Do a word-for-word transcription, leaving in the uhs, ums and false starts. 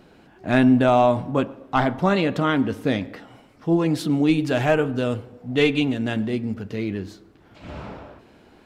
And, uh, but I had plenty of time to think, pulling some weeds ahead of the digging and then digging potatoes.